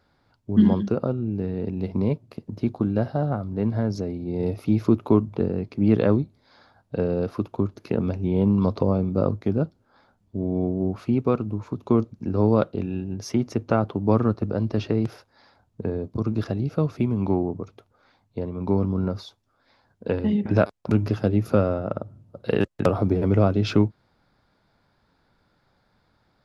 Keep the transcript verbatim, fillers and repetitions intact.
مم. والمنطقة ال- اللي هناك دي كلها عاملينها زي في فود كورت كبير قوي. فود كورت مليان مطاعم بقى وكده. وفي برضه فود كورت اللي هو السيتس بتاعته بره تبقى انت شايف آه، برج خليفة، وفي من جوه برضه، يعني من جوه المول نفسه. آه، ايوه. لا برج خليفة آه، راحوا بيعملوا عليه شو.